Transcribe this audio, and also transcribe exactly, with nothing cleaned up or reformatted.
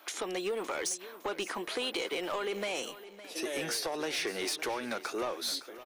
from the universe will be completed in early May. The installation is drawing a close.